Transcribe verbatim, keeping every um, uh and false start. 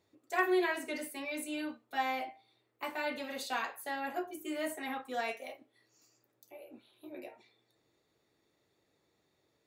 Definitely not as good a singer as you, but I thought I'd give it a shot. So I hope you see this and I hope you like it. Alright, here we go.